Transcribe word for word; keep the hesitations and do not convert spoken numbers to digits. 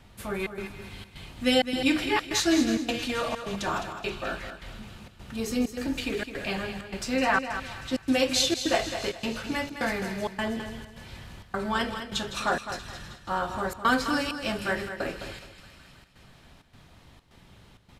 for you, then you can actually make your own dot paper using the computer and print it out. Just make sure that the increments are in one are one inch apart, uh, horizontally and vertically.